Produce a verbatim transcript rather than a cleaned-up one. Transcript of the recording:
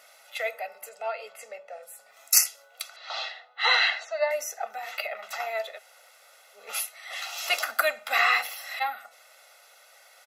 Track and it is now eighty meters. So guys, I'm back and I'm tired. Take a good bath. Yeah.